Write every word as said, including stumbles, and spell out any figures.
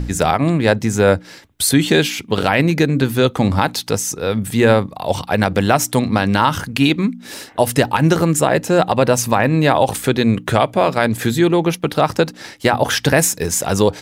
die sagen, ja, diese psychisch reinigende Wirkung hat, dass äh, wir auch einer Belastung mal nachgeben. Auf der anderen Seite aber das Weinen ja auch für den Körper, rein physiologisch betrachtet, ja auch Stress ist. Also